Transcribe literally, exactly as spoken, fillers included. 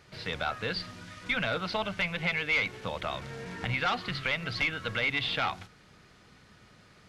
See about this. You know, the sort of thing that Henry the Eighth thought of. And he's asked his friend to see that the blade is sharp.